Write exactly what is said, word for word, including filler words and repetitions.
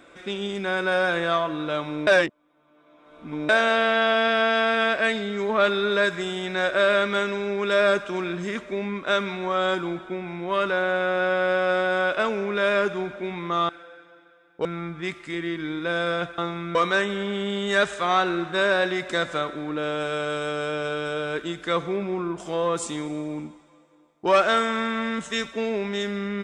الذين لا يعلمون. يا أيها الذين آمنوا لا تلهكم أموالكم ولا أولادكم عن ذكر الله ومن يفعل ذلك فأولئك هم الخاسرون. وأنفقوا مما